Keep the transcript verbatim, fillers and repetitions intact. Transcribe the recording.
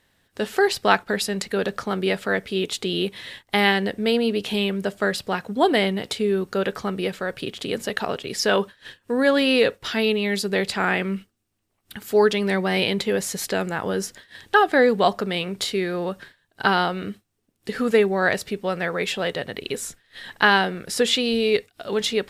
the first Black person to go to Columbia for a PhD, and Mamie became the first Black woman to go to Columbia for a PhD in psychology. So really pioneers of their time, forging their way into a system that was not very welcoming to um, who they were as people and their racial identities. Um, so she, when she